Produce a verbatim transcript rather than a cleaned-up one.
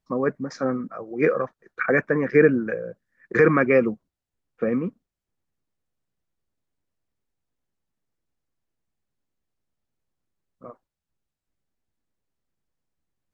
مواد مثلا، او يقرا في حاجات تانية غير ال- غير مجاله. فاهمني؟ اه.